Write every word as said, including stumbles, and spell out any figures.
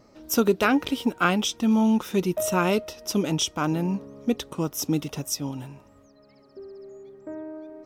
Zur gedanklichen Einstimmung für die Zeit zum Entspannen mit Kurzmeditationen.